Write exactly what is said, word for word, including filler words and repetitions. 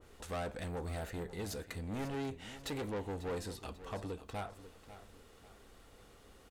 vibe, and what we have here is a community to give local voices a public platform.